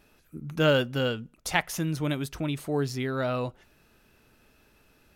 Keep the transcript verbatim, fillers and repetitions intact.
the the Texans when it was twenty-four zero.